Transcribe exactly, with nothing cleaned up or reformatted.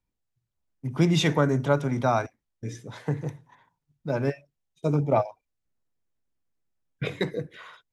Il quindici è quando è entrato in Italia, questo. Bene, è stato bravo.